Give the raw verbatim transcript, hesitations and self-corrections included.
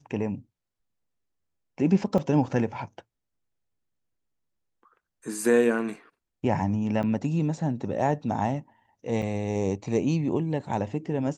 كلامه، تلاقيه بيفكر بطريقة مختلفة حتى. ازاي يعني؟ يعني لمّا تيجي مثلًا تبقى قاعد معاه آآ، تلاقيه بيقول لك على فكرة مث